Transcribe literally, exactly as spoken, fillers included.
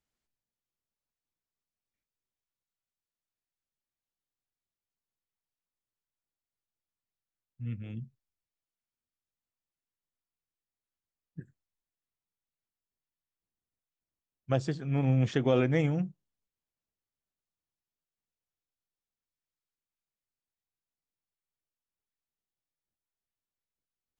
Uhum. Mas você não não chegou a ler nenhum?